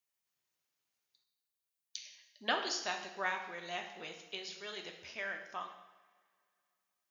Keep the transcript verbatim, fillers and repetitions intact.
Notice that the graph we're left with is really the parent function.